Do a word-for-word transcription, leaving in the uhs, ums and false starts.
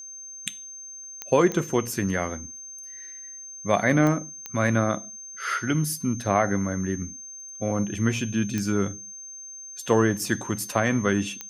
Heute vor zehn Jahren war einer meiner schlimmsten Tage in meinem Leben. Und ich möchte dir diese Story jetzt hier kurz teilen, weil ich